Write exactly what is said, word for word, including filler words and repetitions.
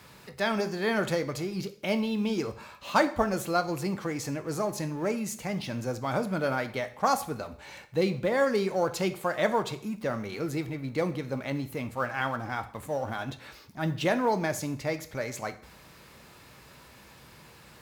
Down at the dinner table to eat any meal. Hyperness levels increase and it results in raised tensions as my husband and I get cross with them. They barely or take forever to eat their meals, even if you don't give them anything for an hour and a half beforehand. And general messing takes place like